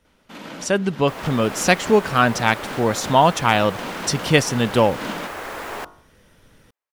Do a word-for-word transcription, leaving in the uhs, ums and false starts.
said the book promotes sexual contact for a small child to kiss an adult.